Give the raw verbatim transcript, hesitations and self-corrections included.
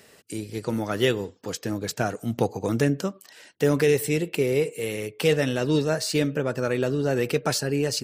y que como gallego pues tengo que estar un poco contento, tengo que decir que eh, queda en la duda, siempre va a quedar ahí la duda de qué pasaría si